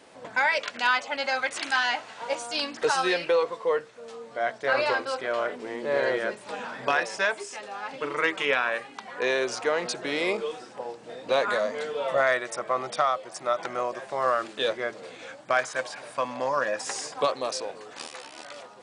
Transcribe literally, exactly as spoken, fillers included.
Alright, now I turn it over to my esteemed this colleague. This is the umbilical cord. Back down, oh, yeah, don't scale it. We ain't there yet. Biceps brachii is going to be that guy. Right, it's up on the top. It's not the middle of the forearm. Yeah. Good. Biceps femoris. Butt muscle.